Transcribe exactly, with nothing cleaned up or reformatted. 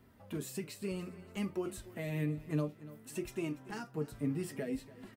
to sixteen inputs and, you know, sixteen outputs in this case,